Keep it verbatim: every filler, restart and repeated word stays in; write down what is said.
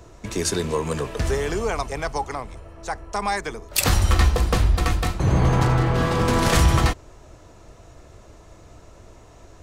കേസിൽ ഇൻവോൾവ്മെന്റ് ഉണ്ട്. തെളിവ് വേണം. എന്നെ പോക്കണമെങ്കിൽ ശക്തമായ തെളിവ്.